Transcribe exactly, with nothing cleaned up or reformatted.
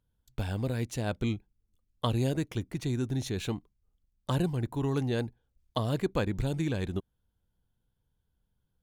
Spammer അയച്ച ആപ്പിൽ അറിയാതെ ക്ലിക്ക് ചെയ്തതിന് ശേഷം അരമണിക്കൂറോളം ഞാൻ ആകെ പരിഭ്രാന്തിയിലായിരുന്നു.